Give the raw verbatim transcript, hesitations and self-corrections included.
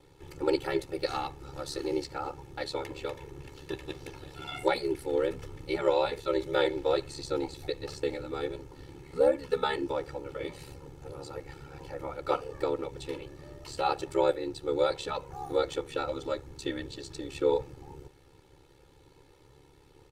And when he came to pick it up, I was sitting in his car outside my shop, waiting for him. He arrived on his mountain bike, because he's on his fitness thing at the moment, loaded the mountain bike on the roof, and I was like, okay, right, I've got a golden opportunity. Started to drive it into my workshop. The workshop shutter was like two inches too short.